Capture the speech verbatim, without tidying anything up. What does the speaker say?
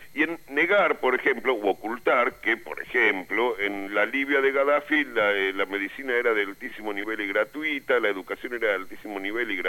Y en negar, por ejemplo, u ocultar que, por ejemplo, en la Libia de Gaddafi la, eh, la medicina era de altísimo nivel y gratuita, la educación era de altísimo nivel y gratuita.